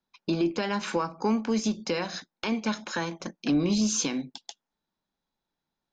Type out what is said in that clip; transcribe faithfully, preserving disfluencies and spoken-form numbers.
Il est à la fois compositeur, interprète et musicien.